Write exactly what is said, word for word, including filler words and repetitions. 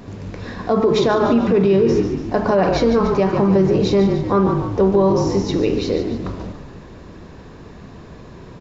A bookshelf reproduced a collection of their conversation on the world's situation.